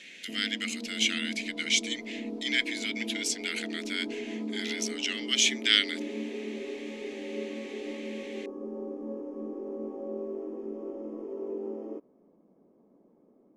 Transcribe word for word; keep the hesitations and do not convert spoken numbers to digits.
ولی به خاطر شرایطی که داشتیم این اپیزود میتونستیم در خدمت رضا جان باشیم. در نتیجه